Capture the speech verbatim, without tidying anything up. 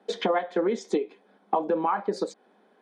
characteristic of the markets of